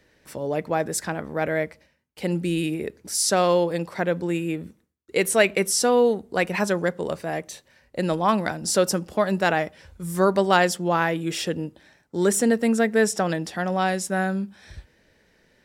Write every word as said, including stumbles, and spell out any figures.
Like why this kind of rhetoric can be so incredibly, it's like, it's so like it has a ripple effect in the long run. So it's important that I verbalize why you shouldn't listen to things like this, don't internalize them.